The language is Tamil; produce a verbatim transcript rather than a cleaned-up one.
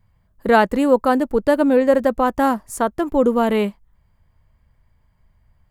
ராத்திரி உட்கார்ந்து புத்தகம் எழுதுறத பாத்தா சத்தம் போடுவாரே.